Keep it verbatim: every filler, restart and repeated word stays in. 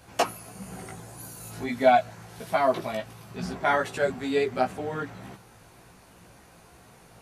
we've got the power plant. This is a Power Stroke V eight by Ford.